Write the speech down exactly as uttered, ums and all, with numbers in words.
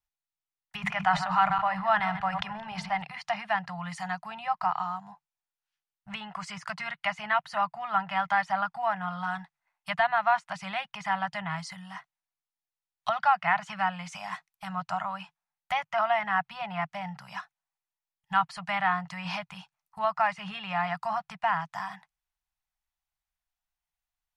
Pitkä tassu harppoi huoneen poikki mumisten yhtä hyvän tuulisena kuin joka aamu. Vinkusisko tyrkkäsi napsua kullankeltaisella kuonollaan, ja tämä vastasi leikkisällä tönäisyllä. Olkaa kärsivällisiä, emo torui. Te ette ole enää pieniä pentuja. Napsu perääntyi heti, huokaisi hiljaa ja kohotti päätään.